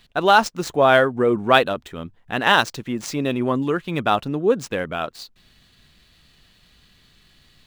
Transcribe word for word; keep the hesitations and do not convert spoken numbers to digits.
At last the squire rode right up to him, and asked if he had seen anyone lurking about in the woods thereabouts.